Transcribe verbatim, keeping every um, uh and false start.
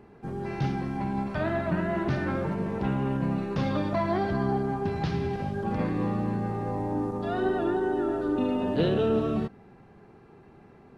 Little